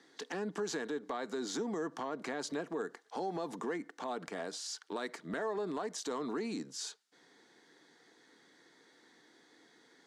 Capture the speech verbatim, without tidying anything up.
and presented by the Zoomer Podcast Network, home of great podcasts like Marilyn Lightstone Reads.